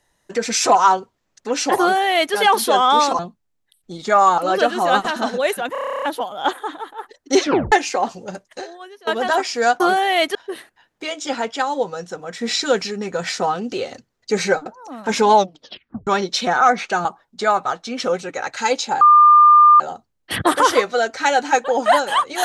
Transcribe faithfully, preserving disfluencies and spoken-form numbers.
就是爽，不爽，对，就是要爽，不爽，你就完了就好了。我也喜欢看爽的，也太爽了。我就喜欢看。我们当时对，就是编辑还教我们怎么去设置那个爽点，就是他说，说你前二十张你就要把金手指给它开起来了，但是也不能开得太过分了，因为。